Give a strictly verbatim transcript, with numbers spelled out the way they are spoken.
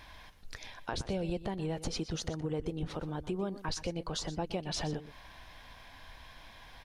Aste horietan idatzi zituzten buletin informatiboen azkeneko zenbakian azaldu.